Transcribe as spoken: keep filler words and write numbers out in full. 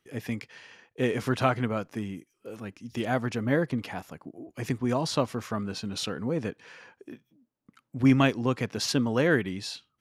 I think i- if we're talking about the uh, like the average American Catholic, w- I think we all suffer from this in a certain way that uh, we might look at the similarities